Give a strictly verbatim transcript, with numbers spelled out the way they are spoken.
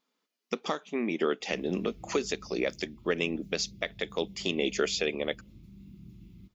The parking meter attendant looked quizzically at the grinning, bespectacled teenager sitting in a car.